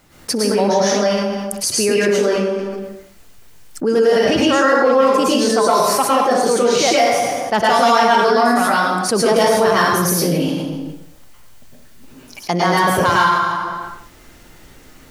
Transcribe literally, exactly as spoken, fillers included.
emotionally, spiritually. We live in a patriarchal world teaches us all fuck up, that's the sort of shit. That's all I have to learn from. So, so guess what happens to me? And that's, and that's the path